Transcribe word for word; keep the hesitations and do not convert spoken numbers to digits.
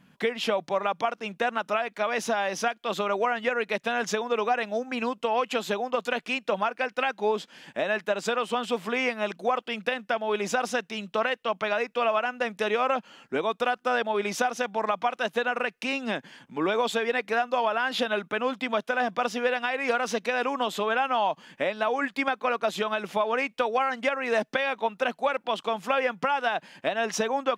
Kershaw por la parte interna trae cabeza exacto sobre Warren Jerry, que está en el segundo lugar en un minuto, ocho segundos, tres quintos. Marca el Tracus. En el tercero, Swan Sufli. En el cuarto intenta movilizarse Tintoretto pegadito a la baranda interior. Luego trata de movilizarse por la parte externa Red King. Luego se viene quedando Avalanche. En el penúltimo está el Perseverance Aire. Y ahora se queda el uno, Soberano. En la última colocación, el favorito Warren Jerry despega con tres cuerpos con Flavien Prat. En el segundo,